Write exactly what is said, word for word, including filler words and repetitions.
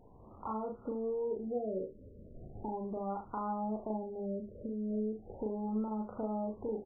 I do weight and I am to to make do.